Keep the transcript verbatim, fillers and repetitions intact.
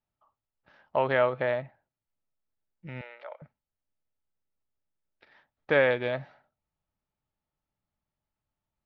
OK OK，嗯，对对，